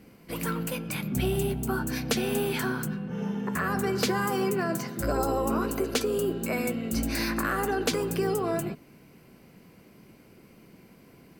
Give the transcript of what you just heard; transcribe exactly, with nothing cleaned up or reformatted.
We gon' get that people, people. I've been trying not to go off the deep end. I don't think you want it.